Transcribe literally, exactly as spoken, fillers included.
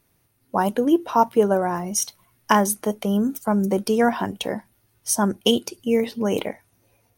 Widely popularized as the theme from "The Deer Hunter" some eight years later.